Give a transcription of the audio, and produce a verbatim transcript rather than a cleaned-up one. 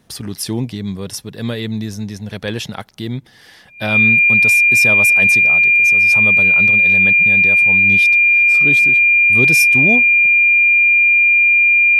Absolution geben wird. Es wird immer eben diesen, diesen rebellischen Akt geben. Ähm, und das ist ja was Einzigartiges. Also das haben wir bei den anderen Elementen ja in der Form nicht. Das ist richtig. Würdest du